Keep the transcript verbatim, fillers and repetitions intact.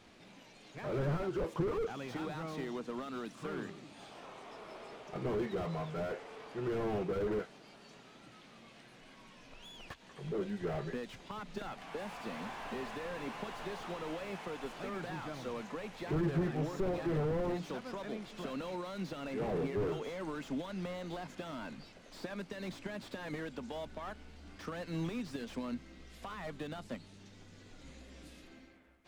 Alejandro Cruz. Two outs here with a runner at third. I know he got my back. Give me on, baby. I know you got me. Pitch popped up. Besting is there, and he puts this one away for the third out. So a great job there for working out potential trouble. So no runs on a hit here, no errors, one man left on. Seventh inning stretch time here at the ballpark. Trenton leads this one five to nothing.